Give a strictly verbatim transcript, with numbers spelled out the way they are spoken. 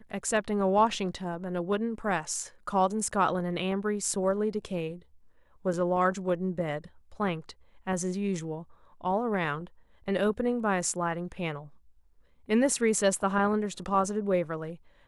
excepting a washing tub and a wooden press, called in Scotland an ambry, sorely decayed, was a large wooden bed, planked, as is usual, all around, and opening by a sliding panel. In this recess the Highlanders deposited Waverley,